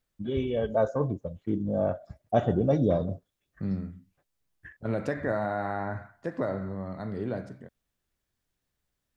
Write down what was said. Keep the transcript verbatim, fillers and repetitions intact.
với đa số thị phần phim ở thời điểm bấy giờ nữa. Ừ. Nên là chắc là chắc là anh nghĩ là chắc